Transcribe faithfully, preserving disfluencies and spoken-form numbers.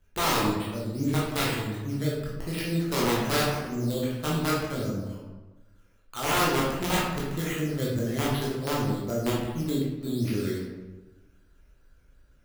Find a legal person who has petitioned for redress in the most humble terms. Our repeated petition has been answered only by repeated injury.